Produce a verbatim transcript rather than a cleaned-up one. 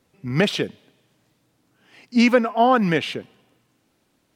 mission, even on mission.